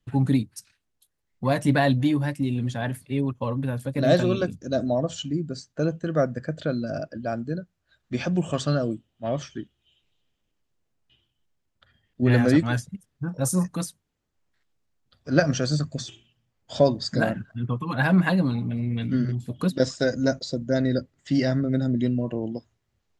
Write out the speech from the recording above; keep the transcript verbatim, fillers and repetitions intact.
كونكريت. وهات لي بقى البي، وهات لي اللي مش عارف ايه والحوارات بتاعت، فاكر انا انت عايز اقول لك، ال... لا ما اعرفش ليه، بس ثلاث ارباع الدكاتره اللي, اللي عندنا بيحبوا الخرسانه قوي، ما اعرفش ليه. يعني ولما بيجوا، اساس القسم. لا مش اساس القسم خالص لا كمان. انت تعتبر اهم حاجه من من من, مم. من في القسم. بس لا صدقني، لا في اهم منها مليون مره والله.